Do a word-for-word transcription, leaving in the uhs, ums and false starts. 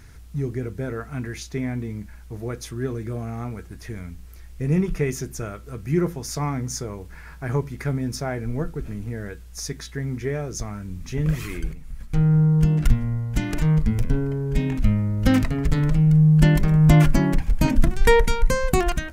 you'll get a better understanding of what's really going on with the tune. In any case, it's a, a beautiful song, so I hope you come inside and work with me here at Six String Jazz on Gingy.